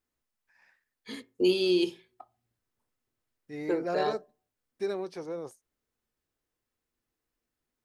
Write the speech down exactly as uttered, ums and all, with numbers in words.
Sí, Y la total. verdad, tiene muchas ganas.